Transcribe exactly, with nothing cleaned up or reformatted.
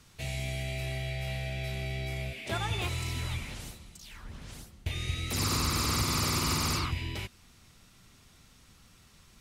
ちょうどいいね。